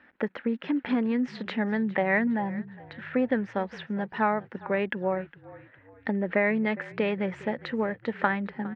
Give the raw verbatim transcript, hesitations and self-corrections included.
The three companions determined there and then to free themselves from the power of the Grey Dwarf, and the very next day they set to work to find him.